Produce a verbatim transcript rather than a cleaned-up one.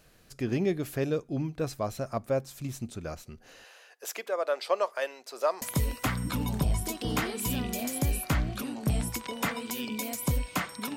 Das geringe Gefälle, um das Wasser abwärts fließen zu lassen. Es gibt aber dann schon noch einen Zusammenhang.